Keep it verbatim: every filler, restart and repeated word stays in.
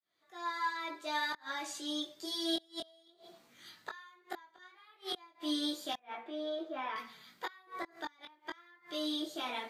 Kajashiki Panta pararia pijara pijara Panta para papijara